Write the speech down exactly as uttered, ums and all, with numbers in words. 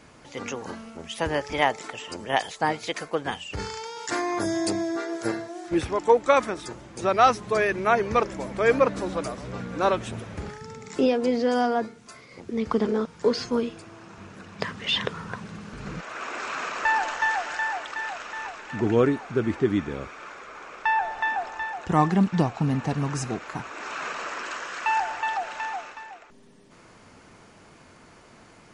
Te čuva. Šta da ti radi, kažem, stavit će kako znaš. Mi smo kao u kafesu. Za nas to je najmrtvo. To je mrtvo za nas, naročito. I ja bih željela neko da me usvoji. Da bih željela. Govori da bih te video. Program dokumentarnog zvuka.